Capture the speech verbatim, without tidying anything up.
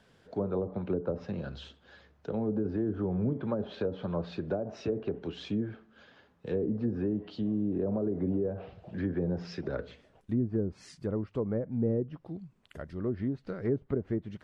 quando ela completar cem anos. Então eu desejo muito mais sucesso à nossa cidade, se é que é possível, é, e dizer que é uma alegria viver nessa cidade. Lísias de Araújo Tomé, médico, cardiologista, ex-prefeito de